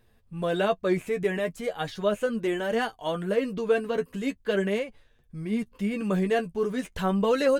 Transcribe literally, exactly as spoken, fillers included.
मला पैसे देण्याचे आश्वासन देणाऱ्या ऑनलाइन दुव्यांवर क्लिक करणे मी तीन महिन्यांपूर्वीच थांबवले होते.